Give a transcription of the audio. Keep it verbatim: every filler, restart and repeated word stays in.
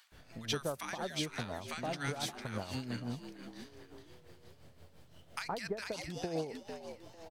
which, which are, are five, five years from now, five drafts from now. Mm-hmm. I get, I get that people...